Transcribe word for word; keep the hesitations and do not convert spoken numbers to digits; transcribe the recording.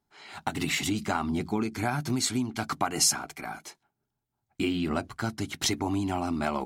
A když říkám několikrát, myslím tak padesátkrát. Její lebka teď připomínala melou.